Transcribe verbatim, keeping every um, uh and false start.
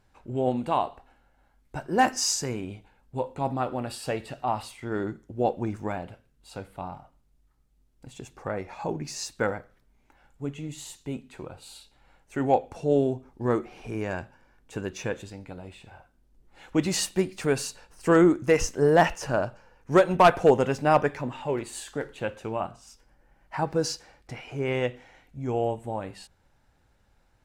warmed up. But let's see what God might want to say to us through what we've read so far. Let's just pray. Holy Spirit, would you speak to us through what Paul wrote here to the churches in Galatia? Would you speak to us through this letter written by Paul that has now become Holy Scripture to us? Help us to hear your voice.